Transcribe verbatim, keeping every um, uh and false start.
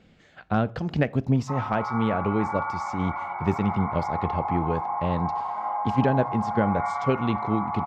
Uh, come connect with me, say hi to me. I'd always love to see if there's anything else I could help you with. And if you don't have Instagram, that's totally cool. You could